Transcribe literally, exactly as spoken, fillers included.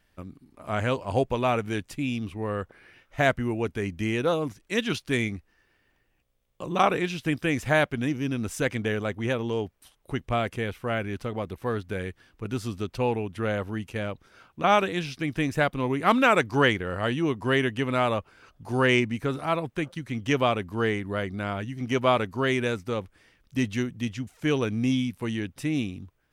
Um, I, ho- I hope a lot of their teams were happy with what they did. Uh, interesting, a lot of interesting things happened even in the secondary. Like we had a little quick podcast Friday to talk about the first day, but this is the total draft recap. A lot of interesting things happened over the week. I'm not a grader. Are you a grader giving out a grade? Because I don't think you can give out a grade right now. You can give out a grade as the did you did you feel a need for your team?